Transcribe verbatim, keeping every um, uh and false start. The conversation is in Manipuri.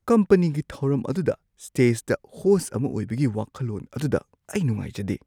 ꯀꯝꯄꯅꯤꯒꯤ ꯊꯧꯔꯝ ꯑꯗꯨꯗ ꯁ꯭ꯇꯦꯖꯇ ꯍꯣꯁꯠ ꯑꯃ ꯑꯣꯏꯕꯒꯤ ꯋꯥꯈꯜꯂꯣꯟ ꯑꯗꯨꯗ ꯑꯩ ꯅꯨꯡꯉꯥꯏꯖꯗꯦ꯫